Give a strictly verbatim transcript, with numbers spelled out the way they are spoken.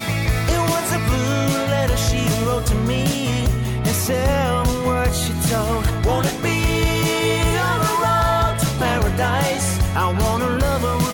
It was a blue letter she wrote to me, and seven words she told. Wanna be on the road to paradise. I wanna love her.